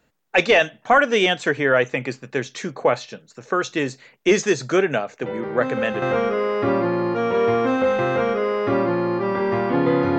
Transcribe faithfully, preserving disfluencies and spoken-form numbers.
Again, part of the answer here, I think, is that there's two questions. The first is, is this good enough that we would recommend it?